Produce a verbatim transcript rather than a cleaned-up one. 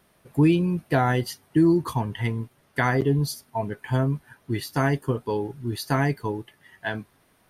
The Green Guides do contain guidance on the terms recyclable, recycled, and